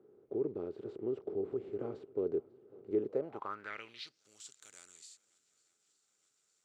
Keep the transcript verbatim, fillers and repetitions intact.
کوٚر بازرس منٛز خوفہٕ ہراس پٲدٕ ییٚلہِ تٔمۍ دُکاندارو نِش پونٛسہٕ کڑان ٲسۍ